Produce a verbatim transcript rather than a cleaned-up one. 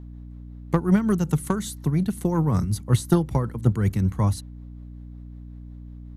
But remember that the first three to four runs are still part of the break-in process.